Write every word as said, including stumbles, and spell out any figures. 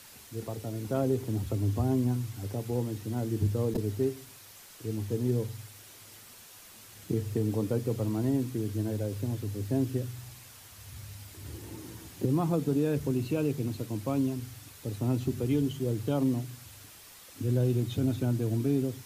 departamentales que nos acompañan. Acá puedo mencionar al diputado L P T, que hemos tenido este, un contacto permanente y a quien agradecemos su presencia. Demás autoridades policiales que nos acompañan, personal superior y subalterno de la Dirección Nacional de Bomberos,